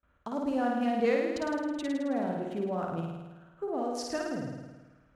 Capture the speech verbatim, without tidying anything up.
I'll be on hand every time you turn around if you want me. Who all's coming?